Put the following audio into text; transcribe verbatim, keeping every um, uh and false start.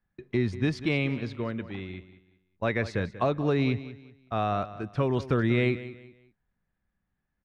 is this game is going to be, like I said, ugly. Uh, the total's thirty-eight.